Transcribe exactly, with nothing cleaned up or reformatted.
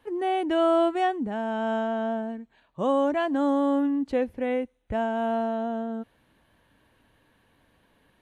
né dove andar, ora non c'è fretta.